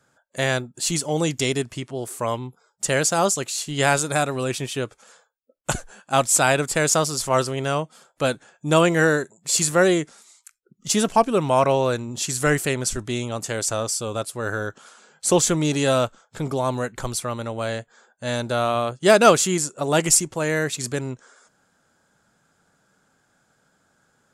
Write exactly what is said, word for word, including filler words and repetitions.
and she's only dated people from Terrace House. Like, she hasn't had a relationship outside of Terrace House as far as we know. But knowing her, she's very, she's a popular model, and she's very famous for being on Terrace House. So that's where her social media conglomerate comes from in a way. And uh, yeah, no, she's a legacy player. She's been